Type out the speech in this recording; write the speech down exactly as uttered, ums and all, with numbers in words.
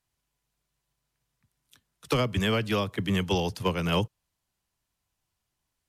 ktorá by nevadila, keby nebolo otvorené okno.